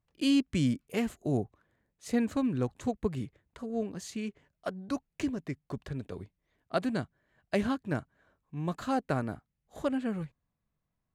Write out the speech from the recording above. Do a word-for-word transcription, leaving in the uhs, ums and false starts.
E. ꯄꯤ. F. ꯑꯣ. ꯁꯦꯟꯐꯝ ꯂꯧꯊꯣꯛꯄꯒꯤ ꯊꯧꯑꯣꯡ ꯑꯁꯤ ꯑꯗꯨꯛꯀꯤ ꯃꯇꯤꯛ ꯀꯨꯞꯊꯅ ꯇꯧꯏ, ꯑꯗꯨꯅ ꯑꯩꯍꯥꯛꯅ ꯃꯈꯥ ꯇꯥꯅ ꯍꯣꯠꯅꯔꯔꯣꯏ ꯫